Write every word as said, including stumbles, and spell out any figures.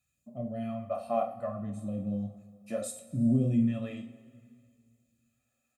around the hot garbage label just willy-nilly.